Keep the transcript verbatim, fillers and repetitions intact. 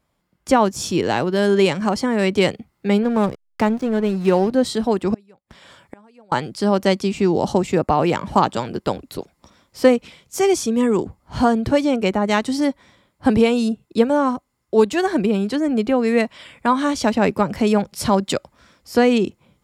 叫起来，我的脸好像有一点没那么干净，有点油的时候我就会用，然后用完之后再继续我后续的保养化妆的动作。所以这个洗面乳很推荐给大家，就是很便宜，也没有，我觉得很便宜，就是你六个月，然后它小小一罐可以用超久，所以